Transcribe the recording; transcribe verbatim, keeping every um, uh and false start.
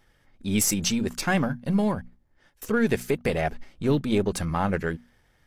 E C G with timer, and more. Through the Fitbit app, you'll be able to monitor